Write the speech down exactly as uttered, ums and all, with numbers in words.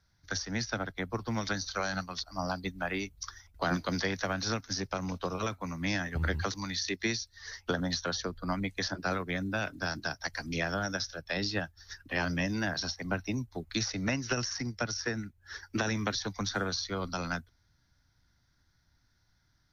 pessimista perquè porto molts anys treballant amb, els, amb l'àmbit marí, quan, com t'he dit abans, és el principal motor de l'economia. Jo mm. crec que els municipis i l'administració autonòmica i central haurien de, de, de, de canviar d'estratègia. Realment s'està invertint poquíssim, menys del cinc per cent de la inversió en conservació de la natura